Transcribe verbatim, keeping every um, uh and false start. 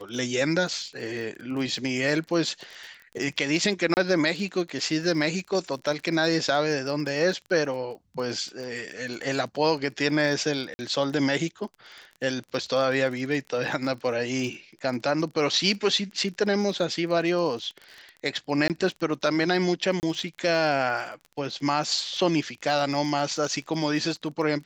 leyendas. Eh, Luis Miguel, pues, eh, que dicen que no es de México, que sí es de México, total que nadie sabe de dónde es, pero pues eh, el, el apodo que tiene es el, el Sol de México. Él pues todavía vive y todavía anda por ahí cantando, pero sí, pues sí, sí tenemos así varios exponentes, pero también hay mucha música pues más sonificada, ¿no? Más así como dices tú, por ejemplo,